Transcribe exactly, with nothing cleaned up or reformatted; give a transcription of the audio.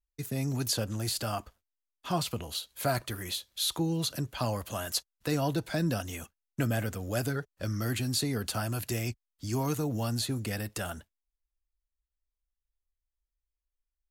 everything would suddenly stop. Hospitals, factories, schools, and power plants, they all depend on you. No matter the weather, emergency, or time of day, you're the ones who get it done.